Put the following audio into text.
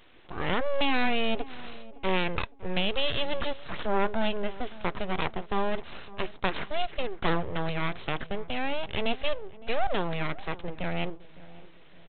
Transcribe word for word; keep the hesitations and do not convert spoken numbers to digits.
I'm married, and maybe even just struggling. This is such a good episode, especially if you don't know your X-Men theory, and if you do know your X-Men theory, and